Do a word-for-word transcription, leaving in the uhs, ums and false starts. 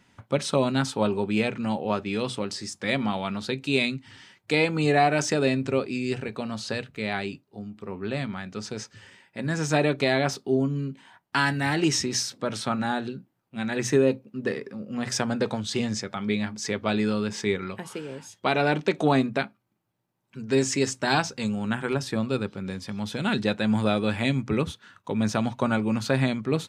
personas o al gobierno o a Dios o al sistema o a no sé quién que mirar hacia adentro y reconocer que hay un problema. Entonces es necesario que hagas un análisis personal, un análisis de, de un examen de conciencia también, si es válido decirlo. Así es. Para darte cuenta de si estás en una relación de dependencia emocional. Ya te hemos dado ejemplos, comenzamos con algunos ejemplos